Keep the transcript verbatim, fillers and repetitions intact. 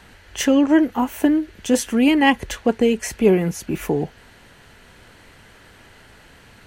Children often just reenact what they experienced before.